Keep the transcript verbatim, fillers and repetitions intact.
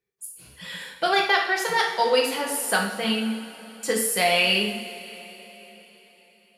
But, like, that person that always has something to say